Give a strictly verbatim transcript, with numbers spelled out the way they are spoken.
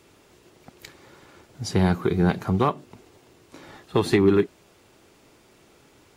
and see how quickly that comes up. So obviously we look